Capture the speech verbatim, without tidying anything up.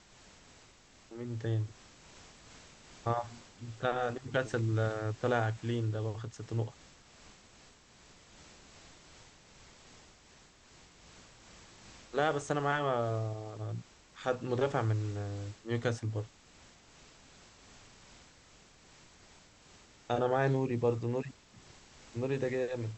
ومين تاني؟ اه بتاع نيوكاسل، آه، طلع كلين ده واخد ست نقط. لا بس انا معايا آه، حد مدافع من آه، نيوكاسل برضه. انا معايا نوري برضه. نوري، نوري ده جامد.